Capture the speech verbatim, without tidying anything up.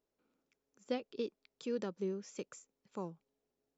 Z eight Q W six four